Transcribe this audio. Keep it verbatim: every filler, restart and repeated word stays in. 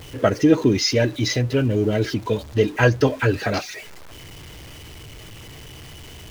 partido judicial y centro neurálgico del Alto Aljarafe.